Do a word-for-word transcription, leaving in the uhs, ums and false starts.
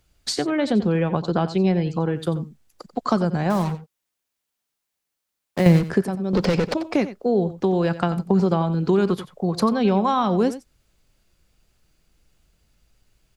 시뮬레이션 돌려가지고 나중에는 이거를 좀 극복하잖아요. 네, 그 장면도 되게 통쾌했고 또 약간 거기서 나오는 노래도 좋고 저는 영화 오에스티